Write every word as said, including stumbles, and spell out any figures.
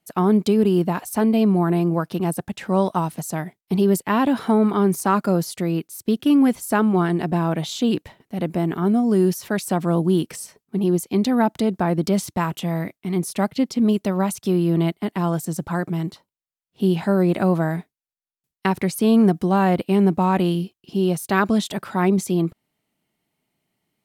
on duty that Sunday morning working as a patrol officer, and he was at a home on Saco Street speaking with someone about a sheep that had been on the loose for several weeks when he was interrupted by the dispatcher and instructed to meet the rescue unit at Alice's apartment. He hurried over. After seeing the blood and the body, he established a crime scene.